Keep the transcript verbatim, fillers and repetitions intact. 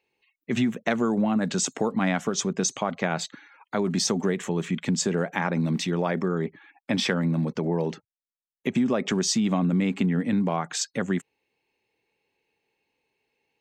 If you've ever wanted to support my efforts with this podcast, I would be so grateful if you'd consider adding them to your library and sharing them with the world. If you'd like to receive On the Make in your inbox every